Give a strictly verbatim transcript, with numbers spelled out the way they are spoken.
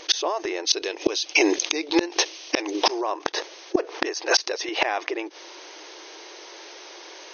saw the incident, was indignant and grumped. What business does he have getting